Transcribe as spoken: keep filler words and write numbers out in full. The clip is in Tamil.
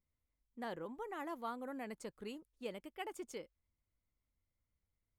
நான் ரொம்ப நாளா வாங்கணும்னு நினைச்ச கிரீம் எனக்கு கிடைச்சுச்சு.